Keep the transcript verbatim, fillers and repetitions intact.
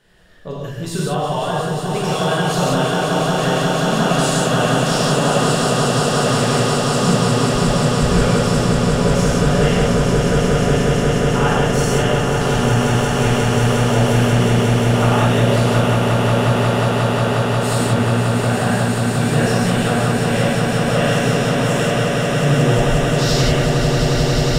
At hvis du da har en sånn ting, da er det sånn